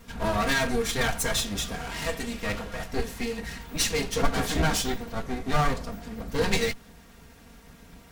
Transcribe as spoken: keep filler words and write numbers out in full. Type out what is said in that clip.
a rádiós játszási listára. A hetedikek, a Petőfin, ismét csak a második. Ja, értem. De mindegy.